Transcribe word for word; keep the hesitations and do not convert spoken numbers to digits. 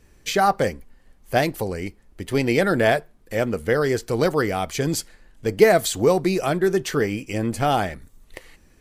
Shopping. Thankfully, between the internet and the various delivery options, the gifts will be under the tree in time.